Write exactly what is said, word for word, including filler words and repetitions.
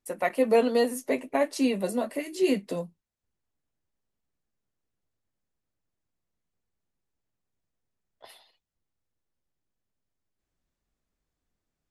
Você tá quebrando minhas expectativas, não acredito.